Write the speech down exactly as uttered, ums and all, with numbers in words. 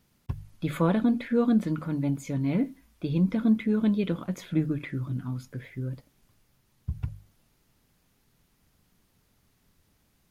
Die vorderen Türen sind konventionell, die hinteren Türen jedoch als Flügeltüren ausgeführt.